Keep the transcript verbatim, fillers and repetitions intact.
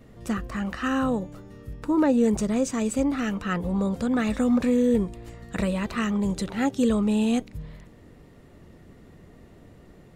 จากทางเข้าผู้มาเยือนจะได้ใช้เส้นทางผ่านอุโมงค์ต้นไม้ร่มรื่นระยะทาง หนึ่งจุดห้า กิโลเมตร